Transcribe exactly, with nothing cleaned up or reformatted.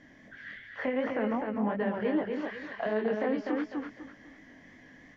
très récemment, au mois d'avril, euh, le service souffle